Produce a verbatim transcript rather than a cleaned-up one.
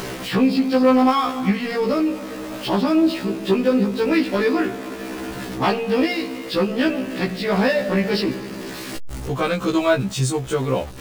형식적으로나마 유지해오던 조선정전협정의 효력을 완전히 전면 백지화해 버릴 것입니다. 북한은 그동안 지속적으로